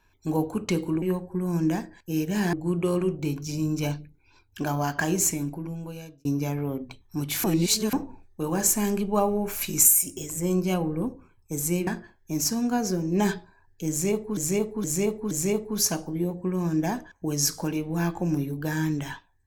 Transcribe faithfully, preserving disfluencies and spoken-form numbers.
ng'okutte ku ly'okulonda era luguudo oludda e Jinja nga waakayisa enkulungo ya Jinja Road. Mu kifo ekyo we wasangibwa woofiisi ez'enjawulo ez'ebya ensonga zonna ezeekuusa ku by'okulonda we zikolebwako mu Uganda.